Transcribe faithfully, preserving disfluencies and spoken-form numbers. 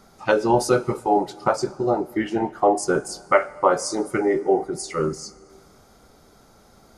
Has also performed classical and fusion concerts backed by symphony orchestras.